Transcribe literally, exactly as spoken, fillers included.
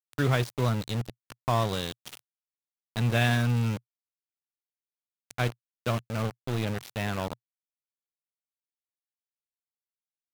through high school and into college, and then I don't know fully understand all